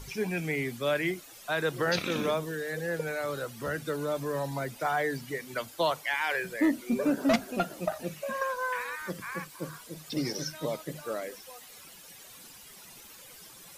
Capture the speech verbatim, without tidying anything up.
Listen to me, buddy. I'd have burnt the rubber in it, and then I would have burnt the rubber on my tires getting the fuck out of there, dude. Jesus fucking Christ.